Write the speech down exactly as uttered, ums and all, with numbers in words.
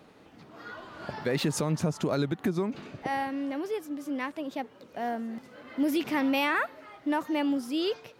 Welche Songs hast du alle mitgesungen? Ähm, da muss ich jetzt ein bisschen nachdenken. Ich habe ähm, Musik kann mehr, noch mehr Musik,